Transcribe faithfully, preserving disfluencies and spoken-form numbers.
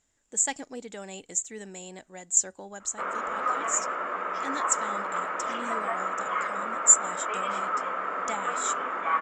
The second way to donate is through the main Red Circle website for the podcast, and that's found at tinyurl.com slash donate dash